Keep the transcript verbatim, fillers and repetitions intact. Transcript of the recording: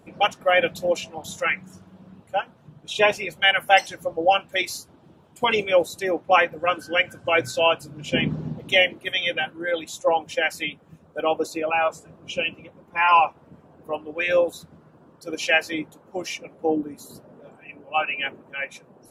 much greater torsional strength. Okay? The chassis is manufactured from a one-piece twenty mil steel plate that runs the length of both sides of the machine, again giving you that really strong chassis that obviously allows the machine to get the power from the wheels to the chassis to push and pull these uh, in loading applications.